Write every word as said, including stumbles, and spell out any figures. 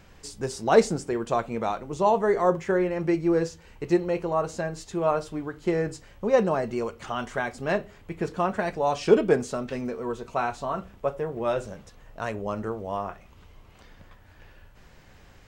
This license they were talking about, it was all very arbitrary and ambiguous. It didn't make a lot of sense to us. We were kids, and we had no idea what contracts meant, because contract law should have been something that there was a class on, but there wasn't. And I wonder why.